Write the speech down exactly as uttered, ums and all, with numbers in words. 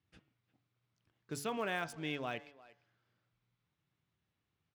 Because someone asked me, like,